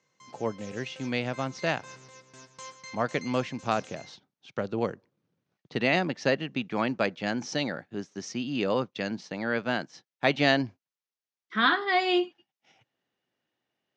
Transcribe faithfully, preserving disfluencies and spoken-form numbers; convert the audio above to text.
coordinators you may have on staff. Market in Motion Podcast. Spread the word. Today, I'm excited to be joined by Jen Singer, who's the C E O of Jen Singer Events. Hi, Jen. Hi.